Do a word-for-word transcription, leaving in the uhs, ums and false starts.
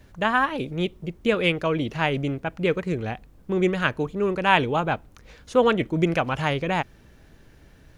ได้นิดนิดเดียวเองเกาหลีไทยบินแป๊บเดียวก็ถึงแล้วมึงบินไปหากูที่นู่นก็ได้หรือว่าแบบช่วงวันหยุดกูบินกลับมาไทยก็ได้